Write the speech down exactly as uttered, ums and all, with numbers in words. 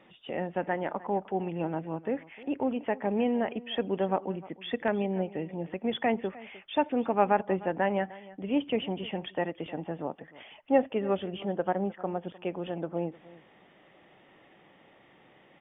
zadania około pół miliona złotych i ulica Kamienna i przebudowa ulicy Przykamiennej, to jest wniosek mieszkańców, szacunkowa wartość zadania dwieście osiemdziesiąt cztery tysiące złotych. Wnioski złożyliśmy do Warmińsko-Mazurskiego Urzędu Województwa